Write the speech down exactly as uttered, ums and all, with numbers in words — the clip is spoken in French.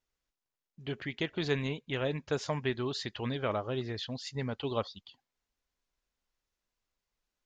Depuis quelques années, Irène Tassambedo s'est tournée vers la réalisation cinématographique.